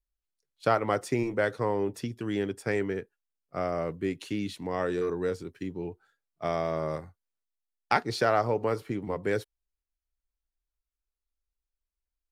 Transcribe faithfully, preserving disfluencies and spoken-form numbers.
Shout out to my team back home, T three Entertainment, uh, Big Keish, Mario, the rest of the people. Uh, I can shout out a whole bunch of people. My best